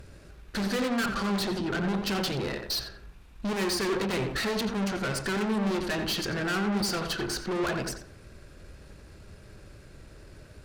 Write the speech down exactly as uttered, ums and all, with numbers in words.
fulfilling that part of you and not judging it. You know, so again, page of Wands reverse, going on the adventures and allowing yourself to explore and explore